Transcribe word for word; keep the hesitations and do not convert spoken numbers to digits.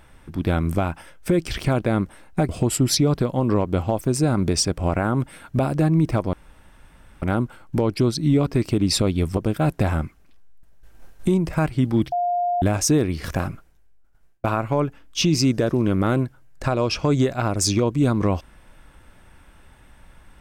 بودم و فکر کردم اگر خصوصیات آن را به حافظه‌ام بسپارم بعداً می‌توانم با جزئیات کلیسای وابقت دهم. این طرحی بود که لحظه ریختم. به هر حال چیزی درون من تلاش‌های ارزیابیم را